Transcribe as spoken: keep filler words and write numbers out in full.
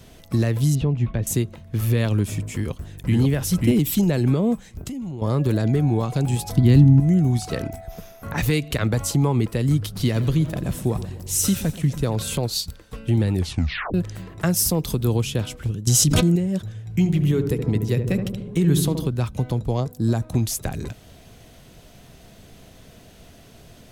la vision du passé vers le futur. L'université est finalement témoin de la mémoire industrielle mulhousienne. Avec un bâtiment métallique qui abrite à la fois six facultés en sciences humaines et sociales, un centre de recherche pluridisciplinaire, une bibliothèque médiathèque et le centre d'art contemporain La Kunsthal.